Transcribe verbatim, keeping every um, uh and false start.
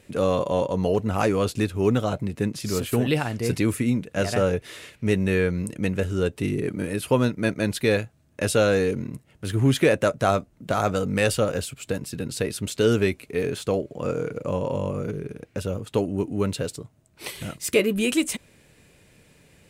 Og, og, og Morten har jo også lidt håneretten i den situation, det. Så det er jo fint. Altså, ja, men, øh, men hvad hedder det? Jeg tror, man, man, man skal... Altså, øh, man skal huske, at der, der, der har været masser af substans i den sag, som stadigvæk øh, står, øh, og, og, øh, altså, står u- uantastet. Ja. Skal det virkelig tage